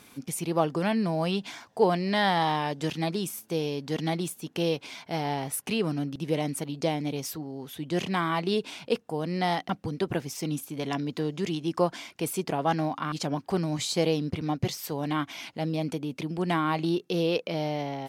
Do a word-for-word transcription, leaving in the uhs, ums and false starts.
che si rivolgono a noi con eh, giornaliste, giornalisti che eh, scrivono di, di violenza di genere su, sui giornali e con eh, appunto professionisti dell'ambito giuridico che si trovano a, diciamo, a conoscere in prima persona l'ambiente dei tribunali e eh,